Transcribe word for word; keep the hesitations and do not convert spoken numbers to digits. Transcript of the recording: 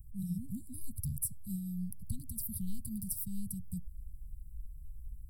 Uh, hoe werkt dat? Uh, kan ik dat vergelijken met het feit dat... Be-